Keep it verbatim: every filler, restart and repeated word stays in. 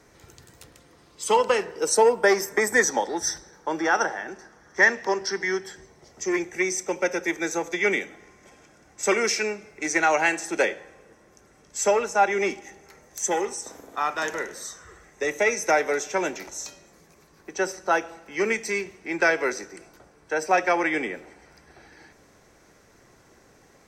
Soul-based business models, on the other hand, can contribute to increase competitiveness of the Union. Solution is in our hands today. Souls are unique. Souls are diverse. They face diverse challenges. It's just like unity in diversity, just like our Union.